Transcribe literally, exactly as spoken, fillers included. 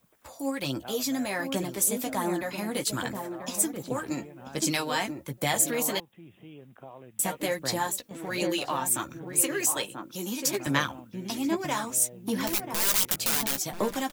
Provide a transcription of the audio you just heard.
Supporting Asian American and Pacific Islander Heritage Month. It's important. But you know what? The best reason is that they're just really awesome. Seriously, you need to check them out. And you know what else? You have an opportunity to open up